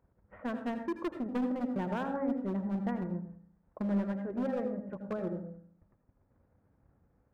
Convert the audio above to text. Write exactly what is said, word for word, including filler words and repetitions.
San Francisco se encuentra enclavada entre las montañas, como la mayoría de nuestros pueblos.